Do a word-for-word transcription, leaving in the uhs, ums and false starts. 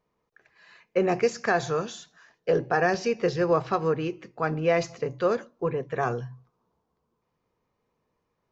En aquests casos, el paràsit es veu afavorit quan hi ha estretor uretral.